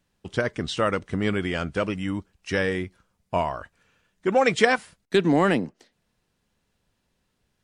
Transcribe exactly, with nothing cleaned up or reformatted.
Tech and Startup Community on W J R. Good morning, Jeff. Good morning.